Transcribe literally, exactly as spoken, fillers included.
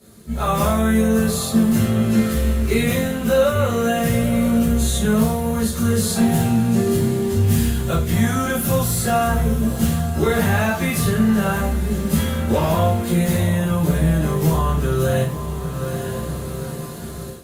Are you listening? In the lane, snow is glistening. A beautiful sight. We're happy tonight, walking in a winter wonderland.